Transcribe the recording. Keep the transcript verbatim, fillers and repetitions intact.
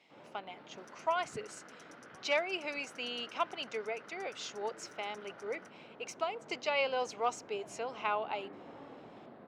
financial crisis. Jerry, who is the company director of Schwartz Family Group, explains to J L L's Ross Beardsell how a